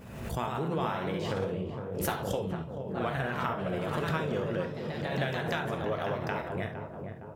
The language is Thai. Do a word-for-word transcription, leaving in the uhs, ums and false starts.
ความวุ่นวายในเชิงสังคมวัฒนธรรมอะไรค่อนข้างเยอะเลยดังนั้นการสำรวจอวกาศเนี่ย